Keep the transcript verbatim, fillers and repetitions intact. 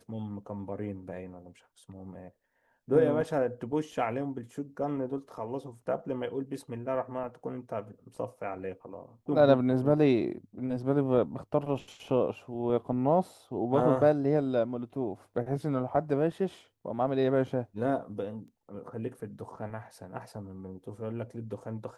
اسمهم مكمبرين باين ولا مش عارف اسمهم ايه. دول يا مم. باشا تبوش عليهم بالشوت جن، دول تخلصوا في قبل ما يقول بسم الله الرحمن الرحيم تكون انت مصفي عليه خلاص. لا انا بالنسبه لي بالنسبه لي ب- بختار رشاش وقناص، وباخد بقى اه اللي هي المولوتوف، بحيث ان لو حد باشش وقام عامل ايه يا باشا. لا ب... خليك في الدخان احسن، احسن من المولوتوف. يقول لك ليه الدخان؟ الدخان